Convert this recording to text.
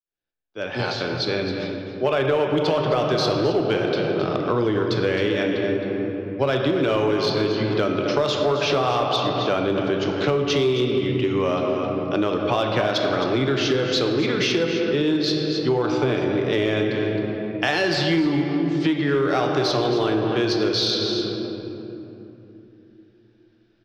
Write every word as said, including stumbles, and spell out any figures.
that happens. And what I know, we talked about this a little bit uh, earlier today, and what I do know is that you've done the trust workshops, you've done individual coaching, you do uh, another podcast around leadership. So leadership is your thing. And as you figure out this online business,